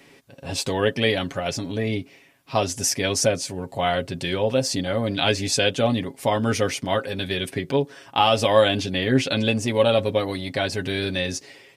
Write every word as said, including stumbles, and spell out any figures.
historically and presently has the skill sets required to do all this, you know. And as you said, John, you know, farmers are smart, innovative people, as are engineers. And Lindsay, what I love about what you guys are doing is